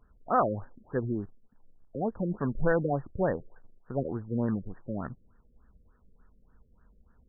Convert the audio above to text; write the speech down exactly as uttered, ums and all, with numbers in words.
Oh, said he, I come from Paradise Place, for that was the name of his farm.